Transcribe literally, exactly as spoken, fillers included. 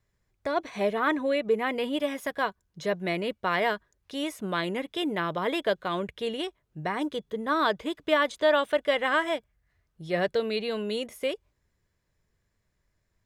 तब हैरान हुए बिना नहीं रह सका जब मैंने पाया कि इस माइनर के नाबालिग अकाउंट के लिए बैंक इतना अधिक ब्याज दर ऑफर कर रहा है। यह तो मेरी उम्मीद से